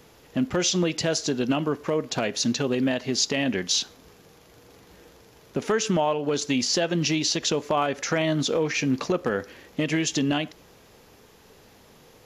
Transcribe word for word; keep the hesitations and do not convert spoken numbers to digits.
and personally tested a number of prototypes until they met his standards. The first model was the seven G six oh five Trans-Ocean Clipper, introduced in nineteen